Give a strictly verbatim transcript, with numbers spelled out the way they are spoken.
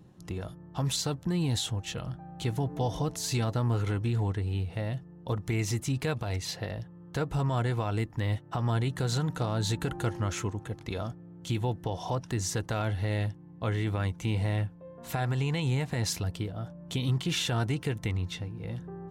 दिया। हम सब ने यह सोचा कि वो बहुत ज़्यादा मगरबी हो रही है और बेइज्जती का बाइस है। तब हमारे वालिद ने हमारी कज़न का जिक्र करना शुरू कर दिया कि वो बहुत इज़्ज़तदार है और रिवायती है। फैमिली ने यह फैसला किया कि इनकी शादी कर देनी चाहिए।